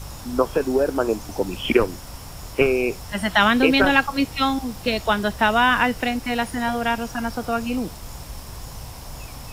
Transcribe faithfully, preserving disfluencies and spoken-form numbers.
no se duerman en tu comisión. Eh, ¿Se estaban durmiendo esa, en la comisión que cuando estaba al frente de la senadora Rosana Soto Aguilú?